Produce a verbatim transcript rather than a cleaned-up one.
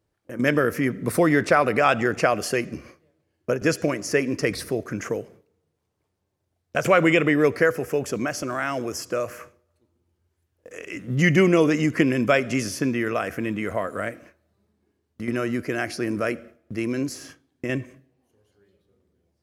Remember, if you before you're a child of God, you're a child of Satan. But at this point, Satan takes full control. That's why we got to be real careful, folks, of messing around with stuff. You do know that you can invite Jesus into your life and into your heart, right? Do you know you can actually invite demons in?